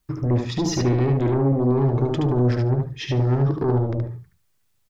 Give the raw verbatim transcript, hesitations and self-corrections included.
Le fils est l'élève de l'enlumineur Goto Bojang chez Lange au Hamon.